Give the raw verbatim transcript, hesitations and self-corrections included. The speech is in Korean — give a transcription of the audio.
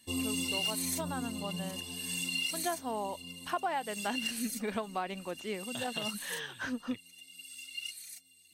결국 너가 추천하는 거는 혼자서 파봐야 된다는 그런 말인 거지. 혼자서